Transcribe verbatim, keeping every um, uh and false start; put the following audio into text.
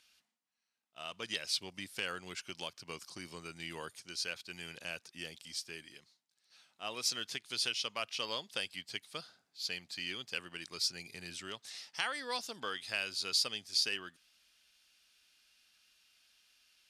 Uh, but yes, we'll be fair and wish good luck to both Cleveland and New York this afternoon at Yankee Stadium. Uh, listener Tikva says Shabbat Shalom. Thank you, Tikva. Same to you and to everybody listening in Israel. Harry Rothenberg has uh, something to say regarding